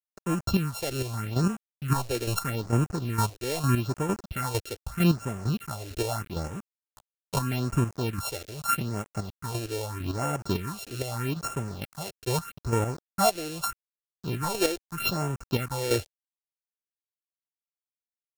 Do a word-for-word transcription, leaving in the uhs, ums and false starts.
eighteen seventy-nine, Gilbert and Sullivan premiered their musical Chariots of Penzance on Broadway. In nineteen forty-seven, singer and Theodore Rogers married singer actress Pearl Evans. They wrote the song together.